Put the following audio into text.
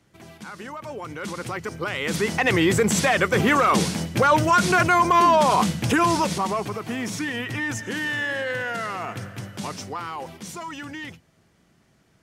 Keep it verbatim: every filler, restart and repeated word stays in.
Have you ever wondered what it's like to play as the enemies instead of the hero? Well, wonder no more! Kill the Plumber for the P C is here! Much wow, so unique!